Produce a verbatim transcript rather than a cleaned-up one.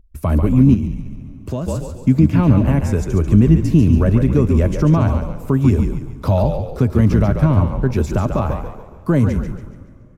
Find what you need. Plus, you can count on access to a committed team ready to go the extra mile for you. Call, click Grainger dot com, or just stop by. Grainger,